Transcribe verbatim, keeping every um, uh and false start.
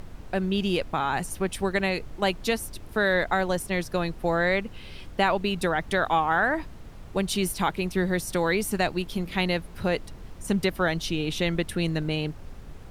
immediate boss, which we're gonna like, just for our listeners going forward, that will be Director R when she's talking through her story, so that we can kind of put some differentiation between the main